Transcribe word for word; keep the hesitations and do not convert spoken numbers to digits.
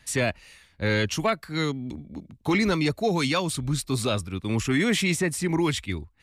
Це е, чувак, е, колінам якого я особисто заздрю, тому що його шістдесят сім рочків.